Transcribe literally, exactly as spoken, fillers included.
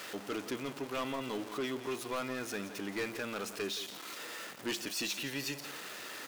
Оперативна програма «Наука и образование за интелигентен растеж». Вижте всички визити